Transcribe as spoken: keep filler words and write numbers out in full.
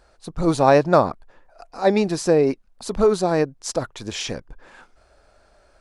Suppose I had not. I mean to say, suppose I had stuck to the ship.